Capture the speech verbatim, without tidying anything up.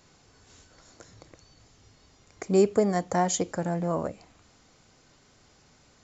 клипы наташи королевой